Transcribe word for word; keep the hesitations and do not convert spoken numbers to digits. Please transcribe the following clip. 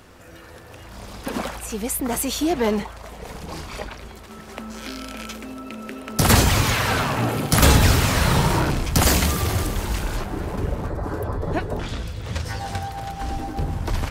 Sie wissen, dass ich hier bin.